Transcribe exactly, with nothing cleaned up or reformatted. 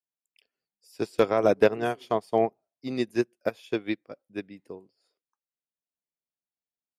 Ce sera la dernière chanson inédite achevée des Beatles.